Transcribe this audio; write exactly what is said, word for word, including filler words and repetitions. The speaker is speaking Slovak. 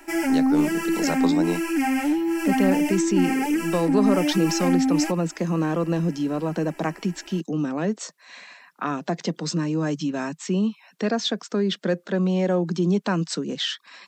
Ďakujem pekne za pozvanie. Peter, ty si bol dlhoročným solistom Slovenského národného divadla, teda praktický umelec. A tak ťa poznajú aj diváci. Teraz však stojíš pred premiérou, kde netancuješ.